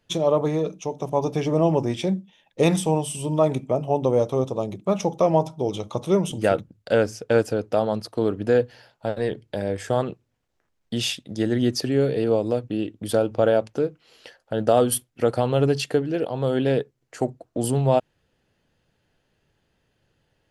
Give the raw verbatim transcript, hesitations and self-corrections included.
için arabayı çok da fazla tecrüben olmadığı için en sorunsuzundan gitmen, Honda veya Toyota'dan gitmen çok daha mantıklı olacak. Katılıyor musun bu Ya söylediğime? evet evet evet daha mantıklı olur. Bir de hani e, şu an iş gelir getiriyor, eyvallah, bir güzel para yaptı. Hani daha üst rakamlara da çıkabilir ama öyle çok uzun